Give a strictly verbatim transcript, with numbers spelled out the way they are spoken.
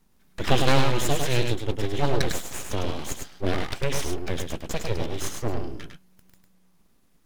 Because they are associated with the youngest stars, where accretion is particularly strong.